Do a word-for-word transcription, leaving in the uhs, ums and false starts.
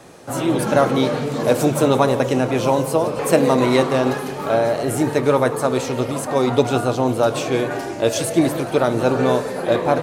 Usprawni funkcjonowanie takie na bieżąco. Cel mamy jeden, zintegrować całe środowisko i dobrze zarządzać wszystkimi strukturami, zarówno partii,